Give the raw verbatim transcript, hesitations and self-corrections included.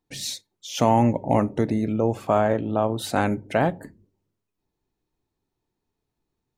song onto the lo-fi love soundtrack.